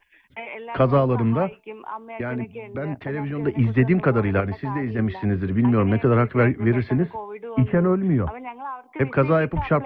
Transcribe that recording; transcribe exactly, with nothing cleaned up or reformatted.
kazalarında. Yani ben televizyonda izlediğim kadarıyla, hani siz de izlemişsinizdir, bilmiyorum ne kadar hak ver, verirsiniz, içen ölmüyor. Hep kaza yapıp çarp